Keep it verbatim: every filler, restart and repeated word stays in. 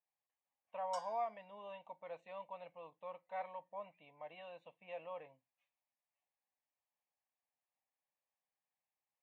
Trabajó a menudo en cooperación con el productor Carlo Ponti, marido de Sofía Loren.